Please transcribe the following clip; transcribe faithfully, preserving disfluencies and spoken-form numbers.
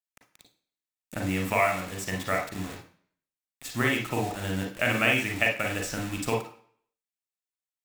and the environment it's interacting with. It's really cool and an, an amazing headphone listen. We talk